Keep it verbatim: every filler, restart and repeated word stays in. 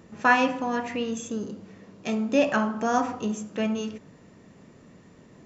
five four three C and date of birth is twenty